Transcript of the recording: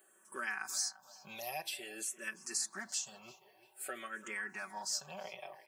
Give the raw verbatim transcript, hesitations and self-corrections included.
graphs matches that description from our daredevil scenario.